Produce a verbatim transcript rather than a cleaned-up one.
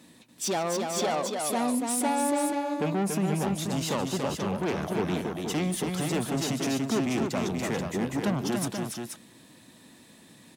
九九三三。本公司以往之绩效不保证未来获利，且与所推荐分析之个别有价证券无不当之。